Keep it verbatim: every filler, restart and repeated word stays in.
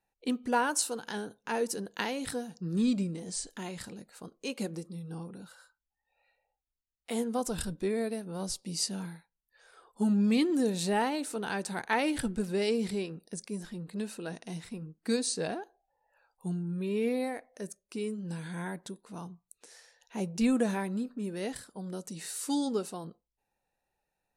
In plaats van aan, uit een eigen neediness eigenlijk, van ik heb dit nu nodig. En wat er gebeurde was bizar. Hoe minder zij vanuit haar eigen beweging het kind ging knuffelen en ging kussen, hoe meer het kind naar haar toe kwam. Hij duwde haar niet meer weg, omdat hij voelde van,